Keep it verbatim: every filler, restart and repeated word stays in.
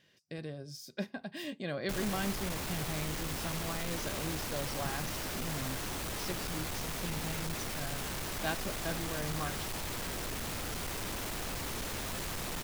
It is, you know, it reminds me of campaigns in some ways, at least those last, you know, six weeks of campaigns. Uh, that's what February and March